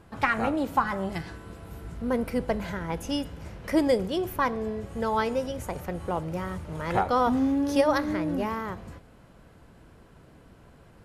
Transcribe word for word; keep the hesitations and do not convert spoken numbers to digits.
การไม่มีฟันค่ะมันคือปัญหาที่คือหนึ่งยิ่งฟันน้อยเนี่ยยิ่งใส่ฟันปลอมยากถูกไหมแล้วก็เคี้ยวอาหารยาก